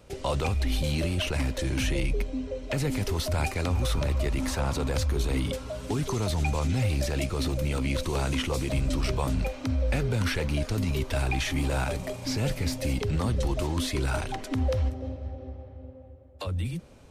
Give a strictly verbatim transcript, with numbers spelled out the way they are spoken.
Adat, hír és lehetőség. Ezeket hozták el a huszonegyedik század eszközei. Olykor azonban nehéz eligazodni a virtuális labirintusban. Ebben segít a digitális világ. Szerkeszti Nagybodó Szilárd. A digit